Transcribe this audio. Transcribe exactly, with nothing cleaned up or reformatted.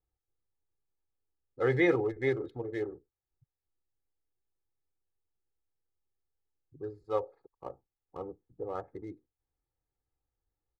ريفيرو ريفيرو اسمه ريفيرو. بالظبط. آه، انا كنت معاك في دي.